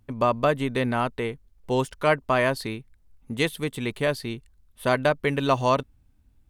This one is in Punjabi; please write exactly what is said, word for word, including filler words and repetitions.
ਬਾਬਾ ਜੀ ਦੇ ਨਾਂ 'ਤੇ ਪੋਸਟਕਾਰਡ ਪਾਇਆ ਸੀ, ਜਿਸ ਵਿੱਚ ਲਿਖਿਆ ਸੀ, ਸਾਡਾ ਪਿੰਡ ਲਾਹੌਰ